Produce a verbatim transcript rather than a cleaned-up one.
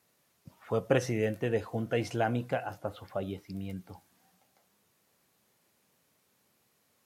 Fue presidente de Junta Islámica hasta su fallecimiento.